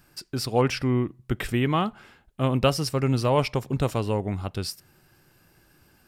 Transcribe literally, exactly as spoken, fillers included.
ist Rollstuhl bequemer. Äh, und das ist, weil du eine Sauerstoffunterversorgung hattest.